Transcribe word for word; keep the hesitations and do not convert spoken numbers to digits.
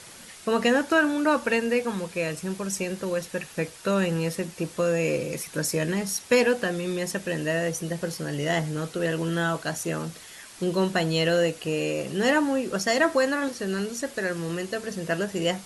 Como que no todo el mundo aprende como que al cien por ciento o es perfecto en ese tipo de situaciones, pero también me hace aprender a distintas personalidades, ¿no? Tuve alguna ocasión un compañero de que no era muy, o sea, era bueno relacionándose, pero al momento de presentar las ideas